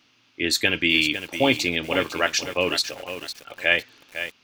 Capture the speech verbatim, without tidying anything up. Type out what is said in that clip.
is going to be pointing in whatever direction the boat is going. Okay. Okay.